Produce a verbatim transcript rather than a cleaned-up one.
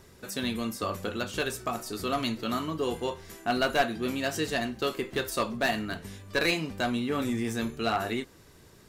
di console per lasciare spazio solamente un anno dopo all'Atari duemilaseicento, che piazzò ben trenta milioni di esemplari